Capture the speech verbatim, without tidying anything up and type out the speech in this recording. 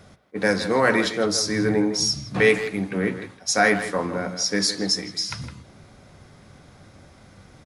It has no additional seasonings baked into it aside from the sesame seeds.